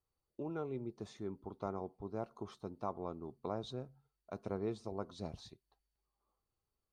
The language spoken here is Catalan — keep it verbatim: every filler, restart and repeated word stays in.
Una limitació important al poder que ostentava la noblesa a través de l'exèrcit.